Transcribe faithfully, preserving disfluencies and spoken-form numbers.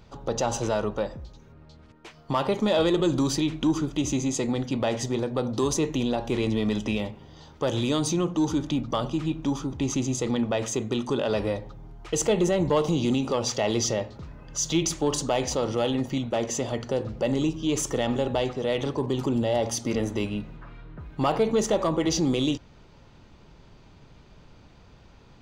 पचास हज़ार रुपये। मार्केट में अवेलेबल दूसरी दो सौ पचास सीसी सेगमेंट की बाइक्स भी लगभग दो से तीन लाख के रेंज में मिलती हैं, पर लियोन्सिनो दो सौ पचास बाकी की दो सौ पचास सीसी सेगमेंट बाइक से बिल्कुल अलग है। इसका डिज़ाइन बहुत ही यूनिक और स्टाइलिश है। स्ट्रीट स्पोर्ट्स बाइक्स और रॉयल एनफील्ड बाइक से हटकर बेनेली की ये स्क्रैम्बलर बाइक राइडर को बिल्कुल नया एक्सपीरियंस देगी। मार्केट में इसका कंपटीशन मेनली